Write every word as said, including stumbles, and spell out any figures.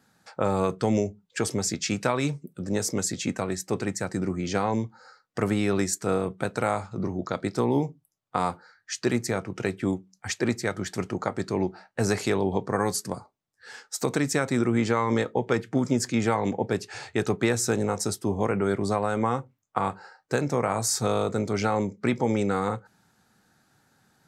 tomu, čo sme si čítali. Dnes sme si čítali stotridsiaty druhý žalm, prvý list Petra, druhú kapitolu a štyridsiatu tretiu a štyridsiatu štvrtú kapitolu Ezechielovho proroctva. stotridsiaty druhý žalm je opäť pútnický žalm, opäť je to pieseň na cestu hore do Jeruzaléma a tento raz, tento žalm pripomína